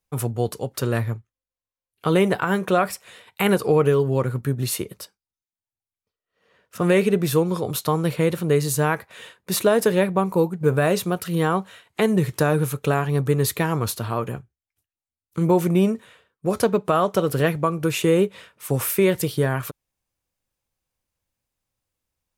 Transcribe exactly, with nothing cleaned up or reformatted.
een verbod op te leggen. Alleen de aanklacht en het oordeel worden gepubliceerd. Vanwege de bijzondere omstandigheden van deze zaak besluit de rechtbank ook het bewijsmateriaal en de getuigenverklaringen binnenskamers te houden. En bovendien wordt er bepaald dat het rechtbankdossier voor veertig jaar